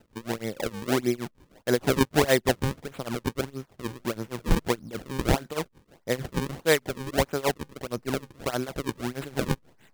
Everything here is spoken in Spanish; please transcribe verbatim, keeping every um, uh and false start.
eh, el bullying, el hecho de que hay personas que solamente tienen de alto, es no sé, como un watchdog que no tienen todas las condiciones necesarias